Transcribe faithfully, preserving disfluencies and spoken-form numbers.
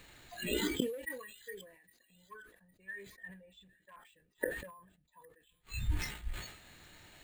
He later went freelance and worked on various animation productions for film and television.